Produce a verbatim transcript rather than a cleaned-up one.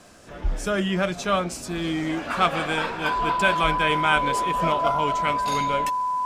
So you had a chance to cover the, the, the deadline day madness, if not the whole transfer window.